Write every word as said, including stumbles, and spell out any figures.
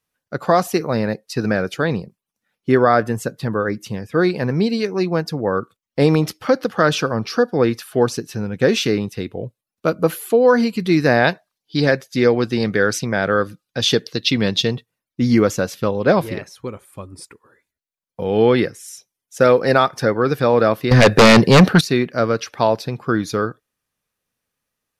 across the Atlantic to the Mediterranean. He arrived in September eighteen oh three and immediately went to work, aiming to put the pressure on Tripoli to force it to the negotiating table. But before he could do that, he had to deal with the embarrassing matter of a ship that you mentioned, the U S S Philadelphia. Yes, what a fun story. Oh, yes. So in October, the Philadelphia had been in pursuit of a Tripolitan cruiser